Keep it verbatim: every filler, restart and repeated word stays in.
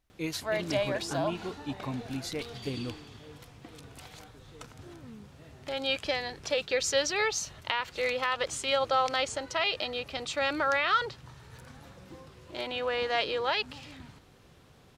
Es el mejor amigo y cómplice de Lo. Then you can take your scissors after you have it sealed all nice and tight, and you can trim around any way that you like.